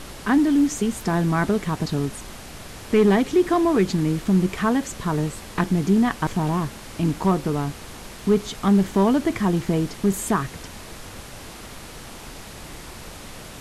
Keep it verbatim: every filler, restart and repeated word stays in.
Andalusi-style marble capitals. They likely come originally from the Caliph's palace at Medina Azahra in Córdoba, which on the fall of the Caliphate was sacked.